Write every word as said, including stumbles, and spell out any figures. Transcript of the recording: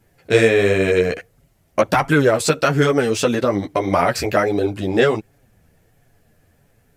Øh, og der blev jeg så, der hører man jo så lidt om, om Marx en gang imellem blive nævnt.